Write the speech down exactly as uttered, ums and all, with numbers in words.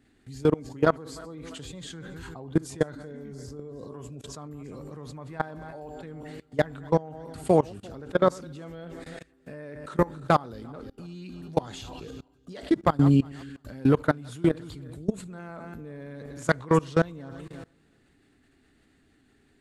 wizerunku. Ja w swoich wcześniejszych audycjach z rozmówcami rozmawiałem o tym, jak go tworzyć, ale teraz idziemy krok dalej. No i właśnie, jakie pani lokalizuje takie główne zagrożenia